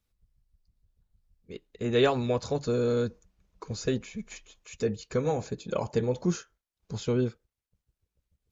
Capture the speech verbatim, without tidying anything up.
Mais, et d'ailleurs, moins trente euh, conseils, tu tu tu t'habilles comment en fait? Tu dois avoir tellement de couches pour survivre.